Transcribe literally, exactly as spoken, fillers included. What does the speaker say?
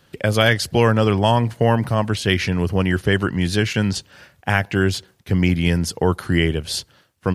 as I explore another long-form conversation with one of your favorite musicians, actors, comedians, or creatives. From